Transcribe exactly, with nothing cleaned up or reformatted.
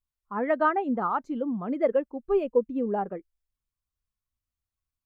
அழகான இந்த ஆற்றிலும் மனிதர்கள் குப்பையை கொட்டியுள்ளார்கள்.